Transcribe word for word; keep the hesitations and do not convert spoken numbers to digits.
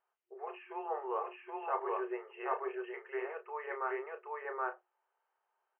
Вут ҫулӑмлӑ, ҫапӑҫусенче, чикленӳ туйӑмӗ.